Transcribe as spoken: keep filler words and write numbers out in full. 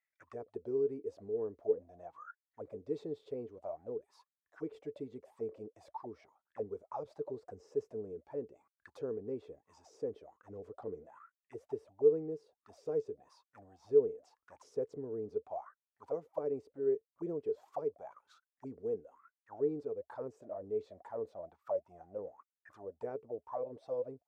Adaptability is more important than ever. When conditions change without notice, quick strategic thinking is crucial, and with obstacles consistently impending, determination is essential in overcoming them. It's this willingness, decisiveness, and resilience that sets Marines apart. With our fighting spirit, we don't just fight battles, we win them. Marines are the constant our nation counts on to fight the unknown, and through adaptable problem solving,